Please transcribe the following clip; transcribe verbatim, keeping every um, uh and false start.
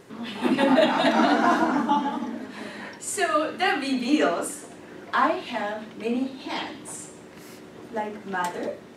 So that reveals I have many hands, like mother,